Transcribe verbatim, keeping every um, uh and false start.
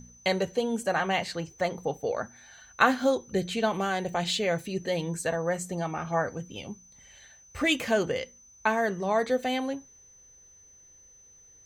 and the things that I'm actually thankful for. I hope that you don't mind if I share a few things that are resting on my heart with you. Pre-COVID, our larger family,